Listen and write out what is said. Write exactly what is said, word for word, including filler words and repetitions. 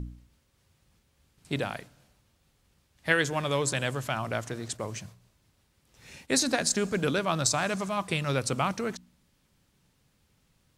He died. Harry's one of those they never found after the explosion. Isn't that stupid to live on the side of a volcano that's about to explode